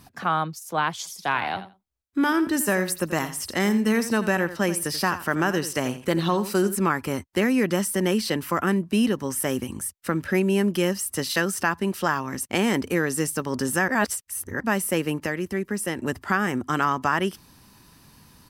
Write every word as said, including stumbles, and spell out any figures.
com slash style. Mom deserves the best, and there's no better place to shop for Mother's Day than Whole Foods Market. They're your destination for unbeatable savings, from premium gifts to show-stopping flowers and irresistible desserts. By saving thirty-three percent with Prime on all body...